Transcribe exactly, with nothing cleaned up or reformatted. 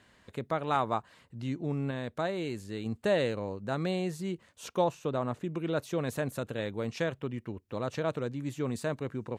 che parlava di un paese intero da mesi scosso da una fibrillazione senza tregua, incerto di tutto, lacerato da divisioni sempre più profonde